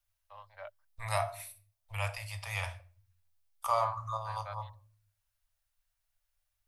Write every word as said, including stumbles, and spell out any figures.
Oh enggak. Enggak, berarti gitu ya. Kalau